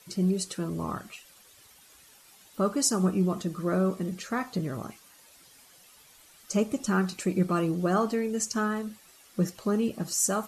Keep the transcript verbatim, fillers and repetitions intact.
continues to enlarge. Focus on what you want to grow and attract in your life. Take the time to treat your body well during this time with plenty of self